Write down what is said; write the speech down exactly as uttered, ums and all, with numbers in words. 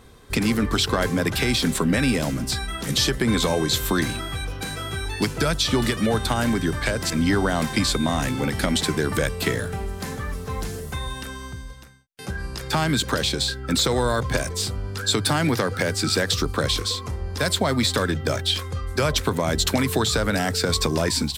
can even prescribe medication for many ailments, and shipping is always free. With Dutch, you'll get more time with your pets and year-round peace of mind when it comes to their vet care. Time is precious, and so are our pets. So time with our pets is extra precious. That's why we started Dutch. Dutch provides twenty-four seven access to licensed